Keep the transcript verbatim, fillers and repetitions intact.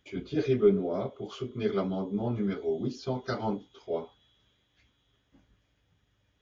Monsieur Thierry Benoit, pour soutenir l'amendement numéro huit cent quarante-trois.